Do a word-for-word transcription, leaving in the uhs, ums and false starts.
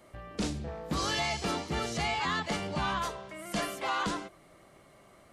Voulez-vous coucher avec moi ce soir?